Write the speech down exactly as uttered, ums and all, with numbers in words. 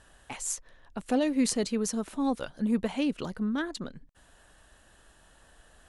S. A fellow who said he was her father and who behaved like a madman.